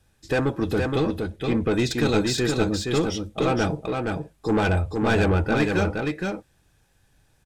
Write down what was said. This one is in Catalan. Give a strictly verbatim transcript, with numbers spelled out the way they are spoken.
Sistema protector, protector que impedisca l'accés de vectors a la nau, a la nau, com ara malla metàl·lica, metàl·lica